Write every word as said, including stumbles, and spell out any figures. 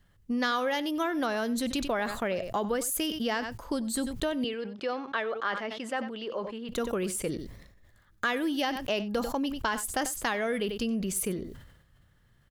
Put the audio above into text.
নাওৰানিঙৰ নয়নজ্যোতি পৰাশৰে অৱশ্যে ইয়াক খুঁতযুক্ত নিৰুদ্যম আৰু আধাসিজা বুলি অভিহিত কৰিছিল আৰু ইয়াক এক দশমিক পাঁচটা ষ্টাৰৰ ৰেটিং দিছিল।